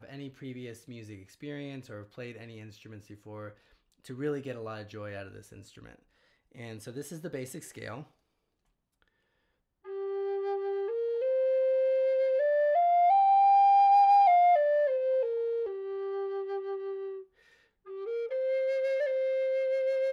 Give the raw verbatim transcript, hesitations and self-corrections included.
any previous music experience or have played any instruments before to really get a lot of joy out of this instrument. And so this is the basic scale.